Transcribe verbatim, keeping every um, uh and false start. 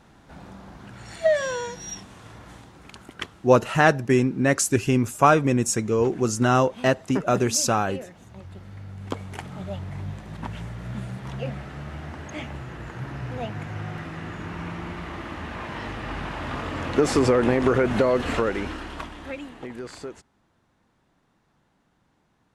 What had been next to him five minutes ago was now at the other side. This is our neighborhood dog, Freddy. Freddy. He just sits.